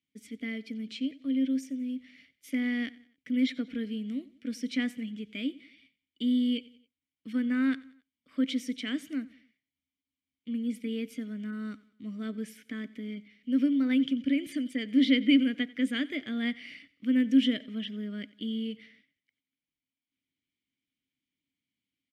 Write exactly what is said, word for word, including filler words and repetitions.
«Зацвітають уночі» Олі Русиної. Це книжка про війну, про сучасних дітей. І вона, хоч і сучасна, мені здається, вона могла би стати новим маленьким принцем. Це дуже дивно так казати, але вона дуже важлива. І